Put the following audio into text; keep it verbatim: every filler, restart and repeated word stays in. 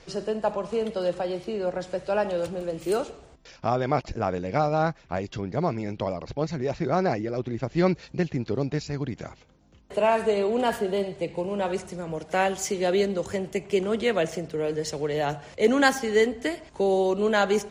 setenta por ciento de fallecidos respecto al año dos mil veintidós. Además, la delegada ha hecho un llamamiento a la responsabilidad ciudadana y a la utilización del cinturón de seguridad. Detrás de un accidente con una víctima mortal sigue habiendo gente que no lleva el cinturón de seguridad. En un accidente con una víctima